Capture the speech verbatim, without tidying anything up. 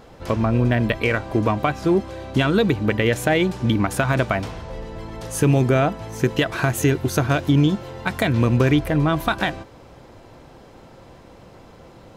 pembangunan daerah Kubang Pasu yang lebih berdaya saing di masa hadapan. Semoga setiap hasil usaha ini akan memberikan manfaat